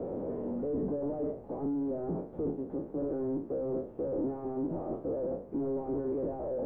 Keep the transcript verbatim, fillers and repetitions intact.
There's the lights on the uh, switches to flickering, so it's shutting down on top so that it no longer get out.